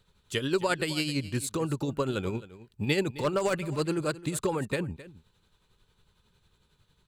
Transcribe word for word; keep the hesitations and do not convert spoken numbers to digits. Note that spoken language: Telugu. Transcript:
చెల్లుబాటయ్యే ఈ డిస్కౌంట్ కూపన్లను నేను కొన్న వాటికి బదులుగా తీస్కోమంటేన్?